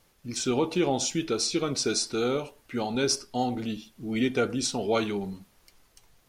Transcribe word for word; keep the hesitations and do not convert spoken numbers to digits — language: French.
Il se retire ensuite à Cirencester puis en East Anglie où il établit son royaume.